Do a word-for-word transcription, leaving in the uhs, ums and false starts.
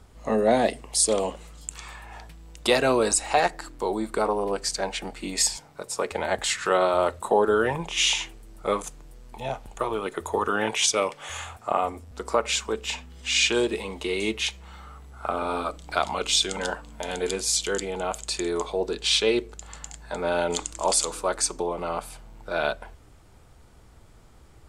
Alright, so ghetto as heck, but we've got a little extension piece that's like an extra quarter inch of, yeah, probably like a quarter inch. So um, the clutch switch should engage uh, that much sooner, and it is sturdy enough to hold its shape, and then also flexible enough that